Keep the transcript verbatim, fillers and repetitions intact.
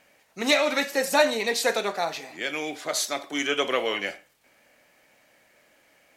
Mě odveďte za ní, než se to dokáže. Jenův snad půjde dobrovolně.